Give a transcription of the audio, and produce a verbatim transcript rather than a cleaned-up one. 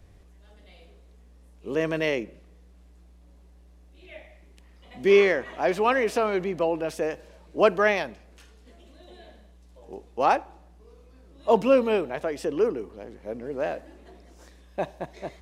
Lemonade. Beer. Beer. I was wondering if someone would be bold enough to say, what brand? Blue. What? Oh, Blue Moon. I thought you said Lulu. I hadn't heard that.